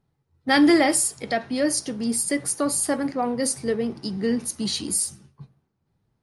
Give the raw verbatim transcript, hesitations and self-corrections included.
Nonetheless, it appears to be sixth or seventh longest living eagle species.